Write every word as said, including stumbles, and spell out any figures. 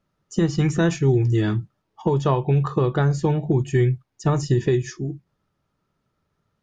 建兴三十五年，后赵攻克甘松护军，将其废除。